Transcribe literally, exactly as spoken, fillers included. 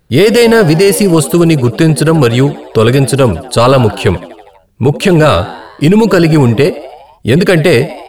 ఏదైనా విదేశీ వస్తువుని గుర్తించడం మరియు తొలగించడం చాలా ముఖ్యం, ముఖ్యంగా ఇనుము కలిగి ఉంటే, ఎందుకంటే